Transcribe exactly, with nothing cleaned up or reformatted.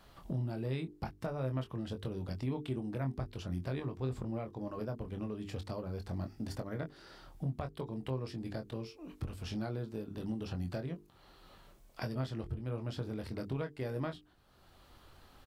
una ley pactada además con el sector educativo. Quiero un gran pacto sanitario, lo puede formular como novedad porque no lo he dicho hasta ahora de esta, man- de esta manera, un pacto con todos los sindicatos profesionales de, del mundo sanitario, además en los primeros meses de legislatura, que además